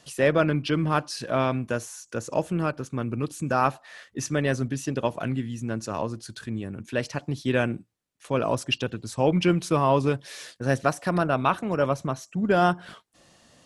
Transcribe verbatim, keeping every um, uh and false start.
selber ein Gym hat, ähm, das, das offen hat, das man benutzen darf, ist man ja so ein bisschen darauf angewiesen, dann zu Hause zu trainieren. Und vielleicht hat nicht jeder ein voll ausgestattetes Home Gym zu Hause. Das heißt, was kann man da machen oder was machst du da,